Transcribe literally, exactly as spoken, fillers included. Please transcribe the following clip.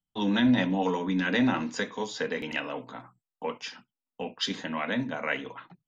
Emadunen hemoglobinaren antzeko zeregina dauka, hots, oxigenoaren garraioa.